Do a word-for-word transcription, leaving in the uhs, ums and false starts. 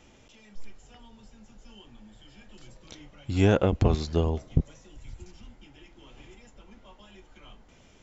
я опоздал